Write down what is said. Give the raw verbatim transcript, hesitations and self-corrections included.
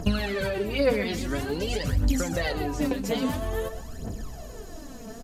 Right here is Renita from Bad News Entertainment.